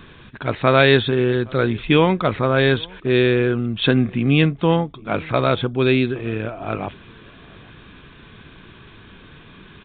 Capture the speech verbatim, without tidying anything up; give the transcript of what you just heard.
Calzada es eh, tradición, calzada es eh, sentimiento, calzada se puede ir eh, a la